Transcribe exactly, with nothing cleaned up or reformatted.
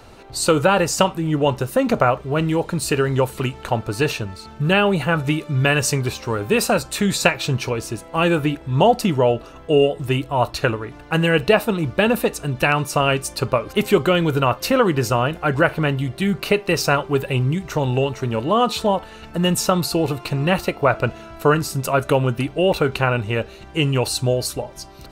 So that is something you want to think about when you're considering your fleet compositions. Now we have the Menacing Destroyer. This has two section choices, either the multi-role or the artillery. And there are definitely benefits and downsides to both. If you're going with an artillery design, I'd recommend you do kit this out with a neutron launcher in your large slot and then some sort of kinetic weapon. For instance, I've gone with the autocannon here in your small slots.